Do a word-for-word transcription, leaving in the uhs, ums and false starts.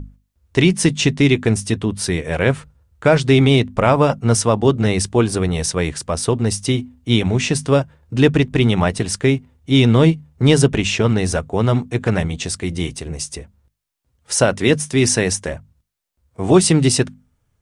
тридцать четыре Конституции эр эф, каждый имеет право на свободное использование своих способностей и имущества для предпринимательской и иной, не запрещенной законом экономической деятельности. В соответствии с АСТ восемьдесят